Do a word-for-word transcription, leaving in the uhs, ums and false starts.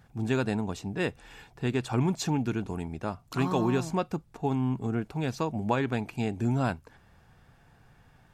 문제가 되는 것인데 대개 젊은 층들을 노립니다. 그러니까 아. 오히려 스마트폰을 통해서 모바일 뱅킹에 능한